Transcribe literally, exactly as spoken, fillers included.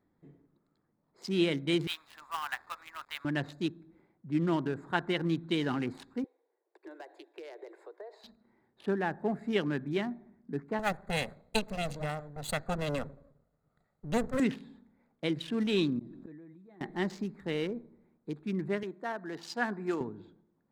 Si elle désigne souvent la communauté monastique du nom de fraternité dans l'esprit, pneumatique adelphotes, cela confirme bien le caractère ecclésial de sa communion. De plus, elle souligne que le lien ainsi créé est une véritable symbiose